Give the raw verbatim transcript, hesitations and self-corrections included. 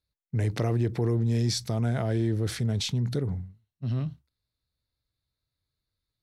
nejpravděpodobněji stane i ve finančním trhu. Mm-hmm.